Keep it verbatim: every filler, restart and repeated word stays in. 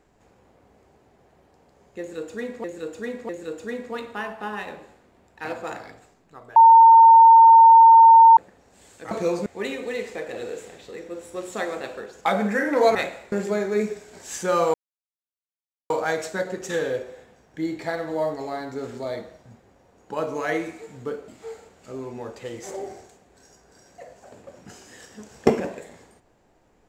Gives it a three. Gives it a three. Gives it a three point five five out of five. Not bad. Okay. What do you What do you expect out of this? Actually, let's let's talk about that first. I've been drinking a lot okay. of beers lately, so I expect it to be kind of along the lines of like Bud Light, but a little more tasty.